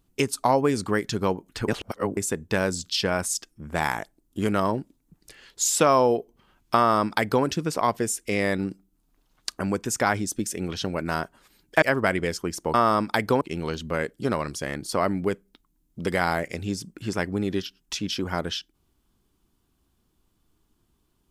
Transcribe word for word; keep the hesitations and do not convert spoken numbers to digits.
it's always great to go to a place that does just that, you know? So um, I go into this office and I'm with this guy. He speaks English and whatnot. Everybody basically spoke. Um, I go in English, but you know what I'm saying. So I'm with the guy and he's he's like, we need to teach you how to... Sh-